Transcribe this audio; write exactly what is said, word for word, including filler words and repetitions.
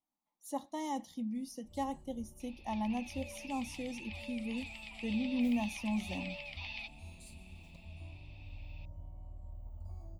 Certains attribuent cette caractéristique à la nature silencieuse et privée de l'illumination zen.